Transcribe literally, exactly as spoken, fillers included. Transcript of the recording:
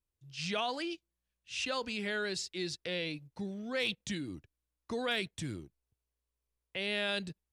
jolly. Shelby Harris is a great dude. Great dude. And